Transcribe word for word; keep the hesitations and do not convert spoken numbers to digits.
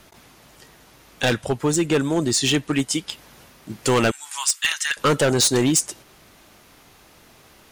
Elle propose également des sujets politiques dans la mouvance internationaliste